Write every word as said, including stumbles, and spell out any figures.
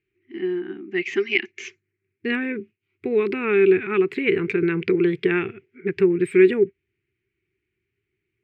eh, verksamhet. Vi har ju båda, eller alla tre egentligen, nämnt olika metoder för att jobba.